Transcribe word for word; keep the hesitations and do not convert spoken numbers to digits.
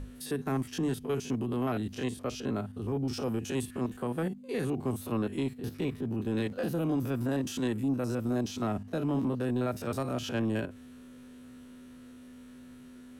sobie tam w czynie społecznym budowali część Spaszyna z Boguszowej, część z Piątkowej. Jest ukłon w stronę ich, jest piękny budynek, jest remont wewnętrzny, winda zewnętrzna, termomodernizacja, zadaszenie.